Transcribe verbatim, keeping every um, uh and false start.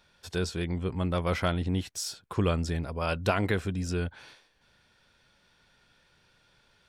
Deswegen wird man da wahrscheinlich nichts kullern sehen. Aber danke für diese